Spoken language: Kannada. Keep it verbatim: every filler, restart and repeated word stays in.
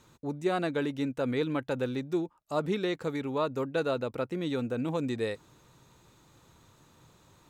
ಉದ್ಯಾನಗಳಿಗಿಂತ ಮೇಲ್ಮಟ್ಟದಲ್ಲಿದ್ದು, ಅಭಿಲೇಖವಿರುವ ದೊಡ್ಡದಾದ ಪ್ರತಿಮೆಯೊಂದನ್ನು ಹೊಂದಿದೆ.